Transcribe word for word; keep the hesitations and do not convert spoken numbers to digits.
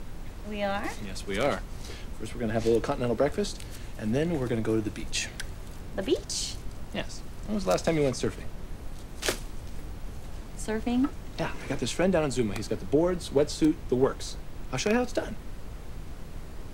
We are? Yes, we are. First, we're going to have a little continental breakfast, and then we're going to go to the beach. The beach? Yes. When was the last time you went surfing? Surfing? Yeah, I got this friend down in Zuma. He's got the boards, wetsuit, the works. I'll show you how it's done.